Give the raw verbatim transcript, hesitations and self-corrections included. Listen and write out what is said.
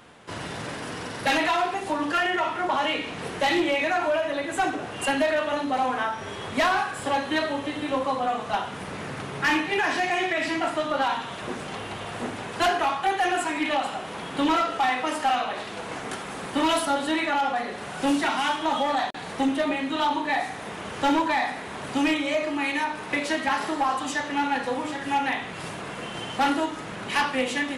त्यांना काय वाटतं कुलकर्णी डॉक्टर भारी त्यांनी एकदा गोळ्या दिल्या की संपलं, संध्याकाळपर्यंत बरं होणार, या श्रद्धेपोटी ती लोक बरं होतात. आणखीन असे काही पेशंट असतात बघा, तर डॉक्टर त्यांना सांगितलं असतात तुम्हाला बायपास करायला पाहिजे, तुम्हाला सर्जरी करायला पाहिजे, तुमच्या हातला होड आहे, तुमच्या मेंदूला अमुक आहे तमुक आहे, तुम्ही एक महिन्यापेक्षा जास्त वाचू शकणार नाही, जगू शकणार नाही. परंतु ह्या पेशंट